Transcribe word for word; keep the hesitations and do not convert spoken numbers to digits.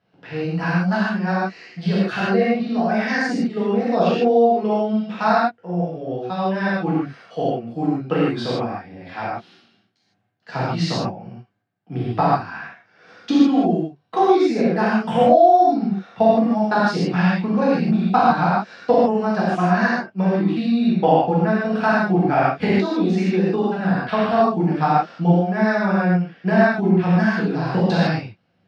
เพลงดังมากนะครับเหยียบคันเร่งที่หนึ่งร้อยห้าสิบกิโลเมตรต่อชั่วโมงลมพัดโอ้โหเข้าหน้าคุณห่มคุณปลิวสบายนะครับคำที่สองมีป่าจู่ๆก็มีเสียงดังโครมพอคุณมองตามเสียงไปคุณก็เห็นมีป่าครับตกลงมาจากฟ้ามาอยู่ที่เบาะคนนั่งข้างๆคุณครับเห็นเจ้าหมีสีเหลืองตัวขนาดเท่าๆคุณนะครับมองหน้ามันหน้าคุณทำหน้าตื่นตาตกใจ